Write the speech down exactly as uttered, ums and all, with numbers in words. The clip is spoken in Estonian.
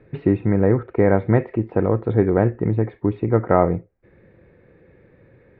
bussis, mille juht keeras Metskitsale otsasõidu vältimiseks bussiga kraavi.